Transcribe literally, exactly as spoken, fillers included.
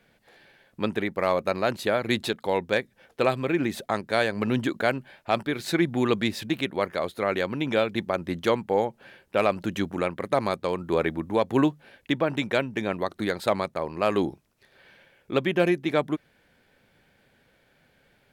Menteri Perawatan Lansia Richard Colbeck telah merilis angka yang menunjukkan hampir seribu lebih sedikit warga Australia meninggal di panti jompo dalam tujuh bulan pertama tahun dua ribu dua puluh dibandingkan dengan waktu yang sama tahun lalu. Lebih dari tiga puluh